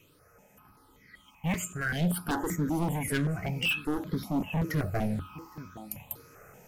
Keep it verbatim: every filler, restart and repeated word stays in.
Erstmals gab es in dieser Saison einen sportlichen Unterbau.